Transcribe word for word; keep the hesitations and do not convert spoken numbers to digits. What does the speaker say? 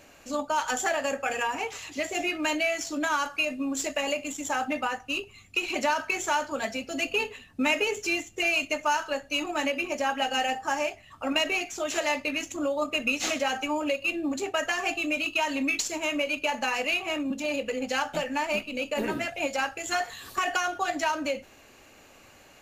चीजों का असर अगर पड़ रहा है, जैसे अभी मैंने सुना आपके मुझसे पहले किसी साहब ने बात की कि हिजाब के साथ होना चाहिए, तो देखिए मैं भी इस चीज से इत्तेफाक रखती हूँ, मैंने भी हिजाब लगा रखा है और मैं भी एक सोशल एक्टिविस्ट हूँ, लोगों के बीच में जाती हूँ, लेकिन मुझे पता है कि मेरी क्या लिमिट्स हैं, मेरे क्या दायरे हैं, मुझे हिजाब करना है कि नहीं करना, मैं अपने हिजाब के साथ हर काम को अंजाम देती हूँ।